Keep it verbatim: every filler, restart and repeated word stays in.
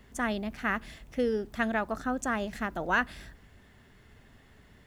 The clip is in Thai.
ใจนะคะคือทางเราก็เข้าใจค่ะแต่ว่า